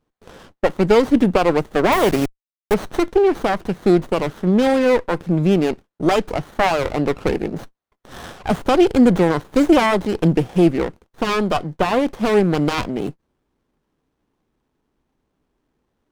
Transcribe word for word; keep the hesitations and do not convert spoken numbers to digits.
But for those who do better with variety, restricting yourself to foods that are familiar or convenient lights a fire under cravings. A study in the journal Physiology and Behavior found that dietary monotony